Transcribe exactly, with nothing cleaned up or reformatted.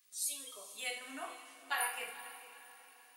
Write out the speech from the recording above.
cinco y el uno para que